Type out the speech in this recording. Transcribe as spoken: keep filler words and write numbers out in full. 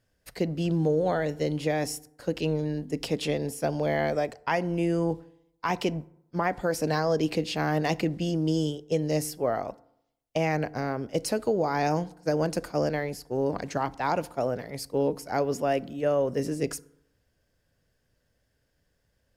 could be more than just cooking in the kitchen somewhere. Like I knew I could, my personality could shine. I could be me in this world. And um, it took a while because I went to culinary school. I dropped out of culinary school because I was like, yo, this is expensive.